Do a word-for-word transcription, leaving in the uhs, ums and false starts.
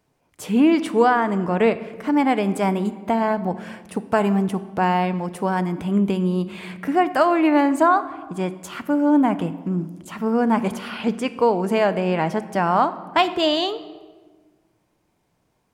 제일 좋아하는 거를 카메라 렌즈 안에 있다, 뭐 족발이면 족발, 뭐 좋아하는 댕댕이, 그걸 떠올리면서 이제 차분하게 음, 차분하게 잘 찍고 오세요. 내일 아셨죠? 화이팅!